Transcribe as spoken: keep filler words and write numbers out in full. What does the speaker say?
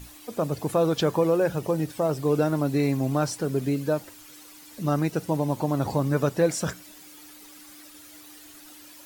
עוד פעם, בתקופה הזאת שהכל הולך, הכל נתפס, גורדנה מדהים, הוא מאסטר בבילדאפ, מעמיד את עצמו במקום הנכון, מבטל שחק...